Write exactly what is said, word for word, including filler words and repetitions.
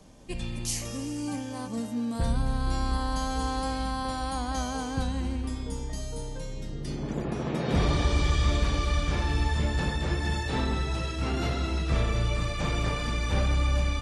True love of mine.